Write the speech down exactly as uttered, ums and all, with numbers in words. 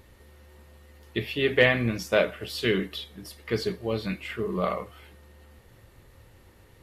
If he abandons that pursuit, it's because it wasn't true love.